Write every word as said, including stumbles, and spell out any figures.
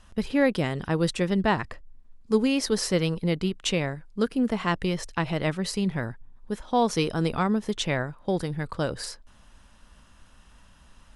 But here again I was driven back. Louise was sitting in a deep chair, looking the happiest I had ever seen her, with Halsey on the arm of the chair holding her close.